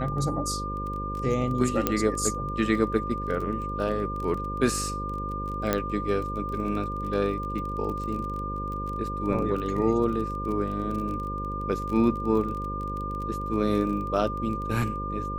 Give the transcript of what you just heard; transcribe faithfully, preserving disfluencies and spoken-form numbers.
cosa más. Tenis, pues yo llegué, a baloncesto. prac- yo llegué a practicar uy, la de deporte. Pues, a ver, llegué a meter en una escuela de kickboxing. Estuve en Oye, ok. voleibol, estuve en pues, fútbol, estuve en badminton, estuve